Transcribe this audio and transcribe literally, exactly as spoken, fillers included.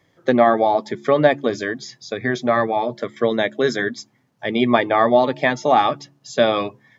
the narwhal to frillneck lizards. So here's narwhal to frillneck lizards. I need my narwhal to cancel out. So